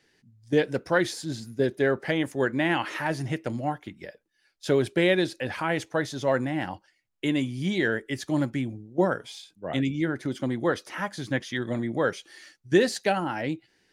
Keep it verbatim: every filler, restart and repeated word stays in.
the, the prices that they're paying for it now hasn't hit the market yet. So as bad as, as high as prices are now, in a year, it's going to be worse. Right. In a year or two, it's going to be worse. Taxes next year are going to be worse. This guy